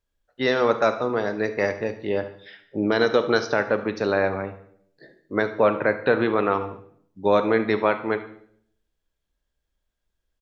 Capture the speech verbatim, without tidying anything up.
ये मैं बताता हूँ मैंने क्या क्या किया। मैंने तो अपना स्टार्टअप भी चलाया भाई। मैं कॉन्ट्रैक्टर भी बना हूँ। Government department.